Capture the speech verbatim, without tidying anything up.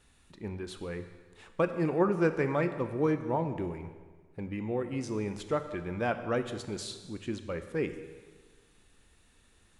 in this way, but in order that they might avoid wrongdoing and be more easily instructed in that righteousness which is by faith.